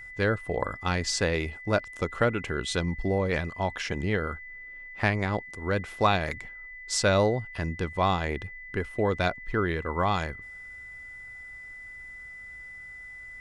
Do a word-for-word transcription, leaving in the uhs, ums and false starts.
Therefore, I say, let the creditors employ an auctioneer, hang out the red flag, sell and divide before that period arrive.